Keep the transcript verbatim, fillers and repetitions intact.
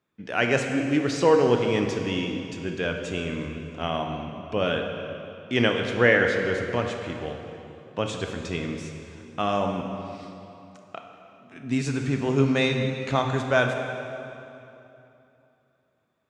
I guess we, we were sort of looking into the to the dev team, um, but you know it's rare, so there's a bunch of people, a bunch of different teams. Um, these are the people who made Conker's Bad